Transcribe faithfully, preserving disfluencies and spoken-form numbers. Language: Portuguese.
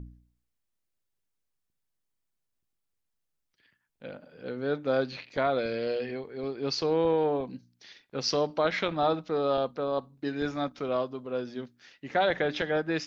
É, é verdade, cara. É, eu, eu, eu sou eu sou apaixonado pela, pela beleza natural do Brasil. E, cara, eu quero te agradecer.